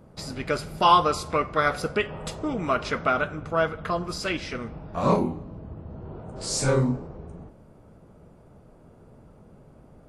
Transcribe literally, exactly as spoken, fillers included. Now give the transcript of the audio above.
This is because Father spoke perhaps a bit too much about it in private conversation. Oh. So...